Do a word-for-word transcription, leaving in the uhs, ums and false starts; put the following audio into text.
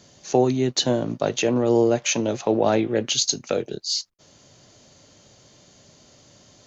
four-year term by general election of Hawaii registered voters.